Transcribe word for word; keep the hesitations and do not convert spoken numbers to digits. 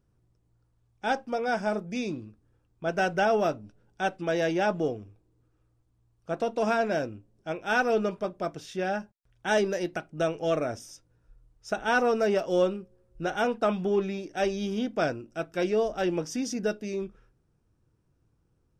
At mga harding, madadawag at mayayabong. Katotohanan, ang araw ng pagpapasya ay naitakdang oras. Sa araw na yaon na ang tambuli ay ihipan at kayo ay magsisidating